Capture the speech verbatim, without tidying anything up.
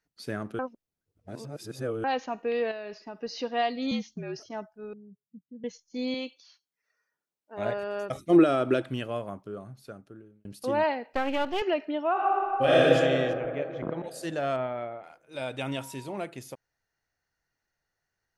C'est un peu. Ouais, ça, c'est c'est- ouais. Ouais, c'est un peu, euh, c'est un peu surréaliste, mais aussi un peu futuristique. Ouais. Euh, Ça ressemble à Black Mirror un peu, hein. C'est un peu le même style. ouais, t'as regardé Black Mirror? Ouais, j'ai j'ai rega- j'ai commencé la, la dernière saison là qui est sortie.